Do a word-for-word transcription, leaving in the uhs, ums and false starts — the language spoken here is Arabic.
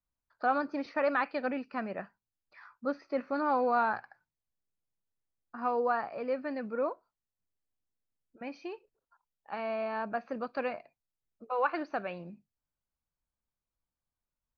طالما انت مش فارق معاكي غير الكاميرا. بصي التليفون هو هو احداشر برو. ماشي. آه بس البطارية ب واحد وسبعين.